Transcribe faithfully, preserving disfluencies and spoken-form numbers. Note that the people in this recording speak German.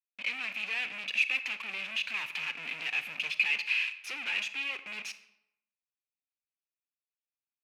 Immer wieder mit spektakulären Straftaten in der Öffentlichkeit. Zum Beispiel mit